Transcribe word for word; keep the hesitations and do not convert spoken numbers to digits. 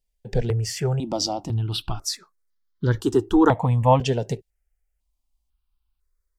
per le missioni basate nello spazio. L'architettura coinvolge la tecnologia